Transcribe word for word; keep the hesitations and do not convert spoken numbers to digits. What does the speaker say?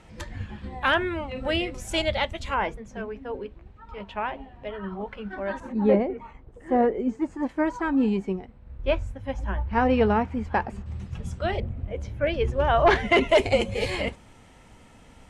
Um, we've seen it advertised, and so we thought we'd yeah, try it. Better than walking for us. Yeah. So is this the first time you're using it? Yes, the first time. How do you like this bus? It's good. It's free as well.